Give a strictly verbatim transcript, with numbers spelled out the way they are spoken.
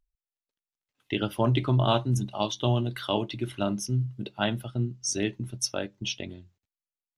"Deraphontikum"-Arten sind ausdauernde, krautige Pflanzen mit einfachen, selten verzweigten Stängeln.